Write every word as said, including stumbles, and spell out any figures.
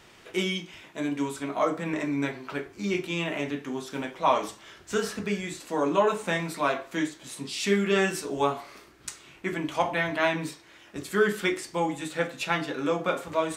E and the door's going to open, and then they can click E again and the door's going to close. So this could be used for a lot of things like first person shooters or even top down games. It's very flexible, you just have to change it a little bit for those